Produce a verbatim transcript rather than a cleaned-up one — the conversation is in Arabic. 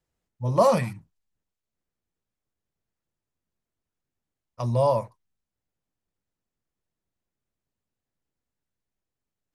والله. الله.